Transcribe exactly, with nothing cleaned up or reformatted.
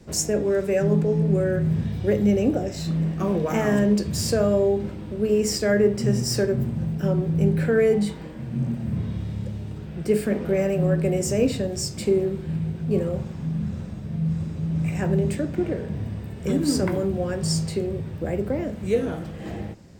that were available were written in English. Oh, wow. And so we started to sort of um, encourage different granting organizations to, you know, have an interpreter if mm. someone wants to write a grant. Yeah.